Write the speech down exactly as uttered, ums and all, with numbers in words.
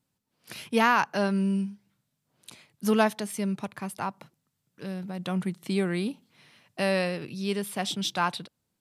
Ja, ähm, so läuft das hier im Podcast ab, äh, bei Don't Read Theory. Äh, jede Session startet